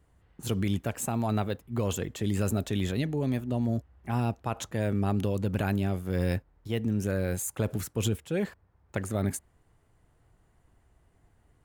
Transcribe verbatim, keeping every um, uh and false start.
zrobili tak samo, a nawet gorzej, czyli zaznaczyli, że nie było mnie w domu, a paczkę mam do odebrania w jednym ze sklepów spożywczych, tak zwanych